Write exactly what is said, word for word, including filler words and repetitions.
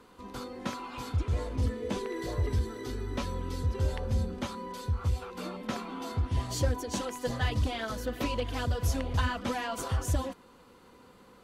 Shirts and shorts to nightgowns, from feet to callow to eyebrows. So